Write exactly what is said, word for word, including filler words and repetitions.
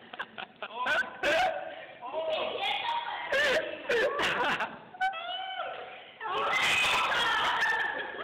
Oh. Oh.